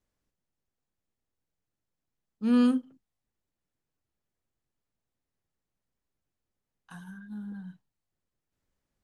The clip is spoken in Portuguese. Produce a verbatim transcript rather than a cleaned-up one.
Hum. Ah.